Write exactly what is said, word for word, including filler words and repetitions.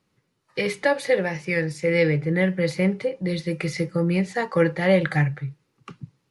Esta observación se debe tener presente desde que se comienza a cortar el carpe.